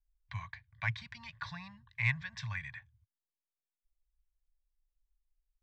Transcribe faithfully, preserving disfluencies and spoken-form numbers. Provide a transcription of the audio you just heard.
book by keeping it clean and ventilated.